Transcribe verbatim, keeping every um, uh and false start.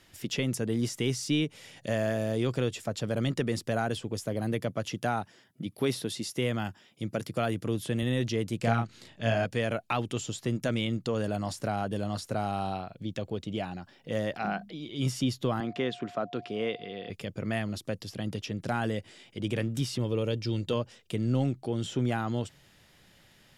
efficienza degli stessi, eh, io credo ci faccia veramente ben sperare su questa grande capacità di questo sistema, in particolare di produzione energetica, eh, per autosostentamento della nostra, della nostra vita quotidiana. Eh, eh, insisto anche sul fatto che, eh, che per me è un aspetto estremamente centrale e di grandissimo valore aggiunto, che non consumiamo